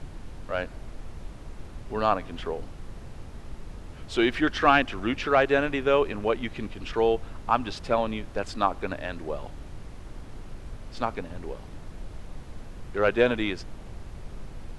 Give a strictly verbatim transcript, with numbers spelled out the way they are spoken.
right? We're not in control. So if you're trying to root your identity, though, in what you can control, I'm just telling you that's not going to end well. It's not going to end well. Your identity is